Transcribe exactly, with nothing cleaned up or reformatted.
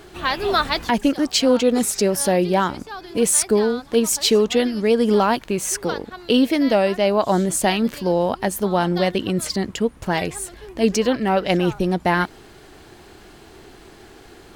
I think the children are still so young. This school, these children really like this school. Even though they were on the same floor as the one where the incident took place, they didn't know anything about